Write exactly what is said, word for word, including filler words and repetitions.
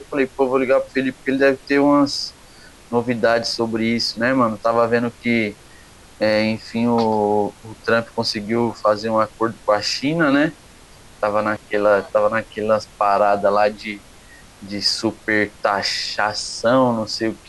Eu falei, pô, vou ligar pro Felipe, porque ele deve ter umas novidades sobre isso, né, mano? Tava vendo que, é, enfim, o, o Trump conseguiu fazer um acordo com a China, né? Tava naquela, tava naquelas paradas lá de, de super taxação, não sei o